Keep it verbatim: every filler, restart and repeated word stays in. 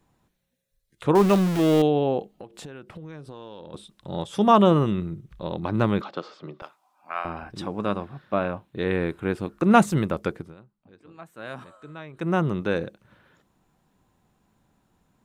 결혼정보 업체를 통해서 어, 수많은 어, 만남을 가졌었습니다. 아, 저보다 더 바빠요. 예, 그래서 끝났습니다. 어떻게든. 그래서, 끝났어요? 네, 끝나긴 끝났는데